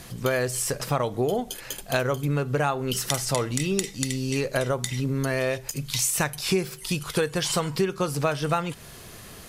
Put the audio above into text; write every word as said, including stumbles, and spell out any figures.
bez twarogu. Robimy brownie z fasoli i robimy jakieś sakiewki, które też są tylko z warzywami.